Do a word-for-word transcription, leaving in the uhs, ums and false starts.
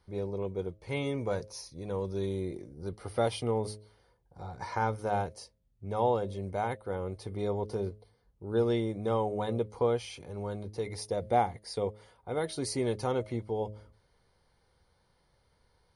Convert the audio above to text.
be a little bit of pain, but you know the the professionals uh, have that knowledge and background to be able to really know when to push and when to take a step back. So I've actually seen a ton of people